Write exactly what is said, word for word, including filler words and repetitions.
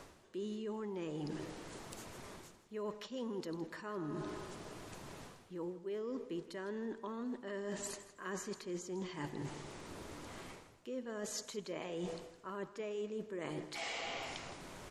be your name. Your kingdom come. Your will be done on earth as it is in heaven. Give us today our daily bread.